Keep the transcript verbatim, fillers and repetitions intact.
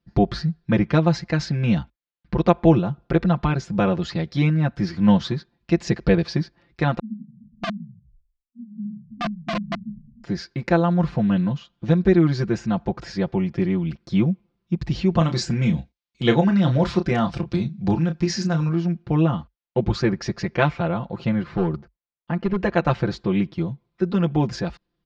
υπόψη μερικά βασικά σημεία. Πρώτα απ' όλα, πρέπει να πάρεις την παραδοσιακή έννοια της γνώσης και της εκπαίδευσης και να τα ή καλά μορφωμένος δεν περιορίζεται στην απόκτηση απολυτηρίου λυκείου ή πτυχίου πανεπιστημίου. Οι λεγόμενοι αμόρφωτοι άνθρωποι μπορούν επίσης να γνωρίζουν πολλά, όπως έδειξε ξεκάθαρα ο Χένρι Φόρντ. Αν και δεν τα κατάφερε στο Λύκειο, δεν τον εμπόδισε αυτό.